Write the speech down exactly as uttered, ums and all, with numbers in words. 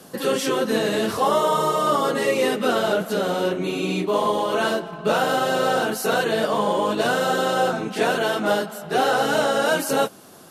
تو شده خانه برتر میبارد بر سر عالم کرمت در سفر